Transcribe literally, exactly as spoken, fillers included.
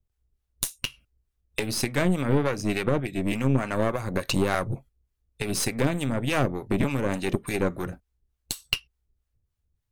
Ebisigaanyima by'abazaire babiri biine omwana waabo hagati yaabo. Ebisigaanyima byabo biri omu rangi erikwiragura.